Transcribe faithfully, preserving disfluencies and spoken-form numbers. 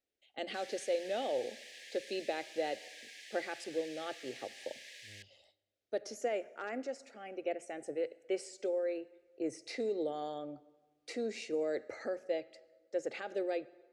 and how to say no to feedback that perhaps will not be helpful. Mm. But to say, I'm just trying to get a sense of it, this story is too long, too short, perfect, does it have the right